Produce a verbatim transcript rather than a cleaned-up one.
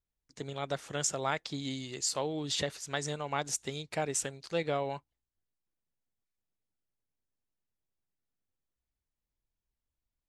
também lá da França, lá que só os chefes mais renomados têm. Cara, isso é muito legal, ó.